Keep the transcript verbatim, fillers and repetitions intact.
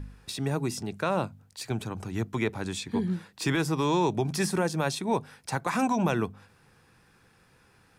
열심히 하고 있으니까 지금처럼 더 예쁘게 봐주시고 음. 집에서도 몸짓으로 하지 마시고 자꾸 한국말로